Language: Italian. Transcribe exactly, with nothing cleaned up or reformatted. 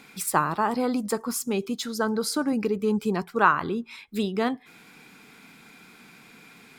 Sara realizza cosmetici usando solo ingredienti naturali, vegan